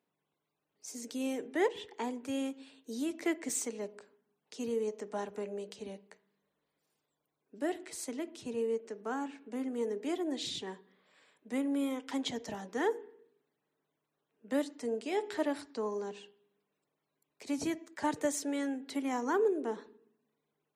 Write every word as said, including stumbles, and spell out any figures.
Сізге бір, әлде екі кісілік кереуеті бар бөлме керек? Бір кісілік кереуеті бар бөлмені беріңізші. Бөлме қанша тұрады? Бір түнге қырық доллар. Кредит картасымен төлей аламын ба?